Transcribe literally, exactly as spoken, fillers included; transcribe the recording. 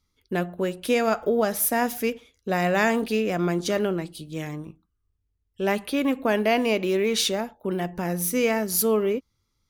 na kuwekewa ua safi la rangi ya manjano na kijani. Lakini kwa ndani ya dirisha kuna pazia zuri